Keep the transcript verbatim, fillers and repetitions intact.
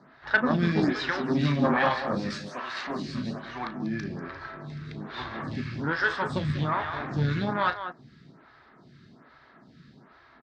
Très bonne proposition. Le jeu s'en confiant. Non, non, attends.